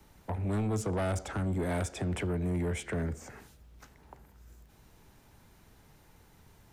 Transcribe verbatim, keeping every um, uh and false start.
When was the last time you asked him to renew your strength?